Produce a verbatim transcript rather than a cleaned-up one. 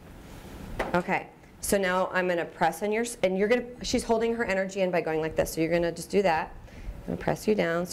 Okay, so now I'm going to press on your, and you're going to, she's holding her energy in by going like this, so you're going to just do that. I'm going to press you down.